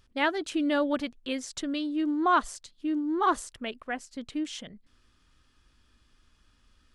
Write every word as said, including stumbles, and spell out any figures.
Now that you know what it is to me, you must, you must make restitution.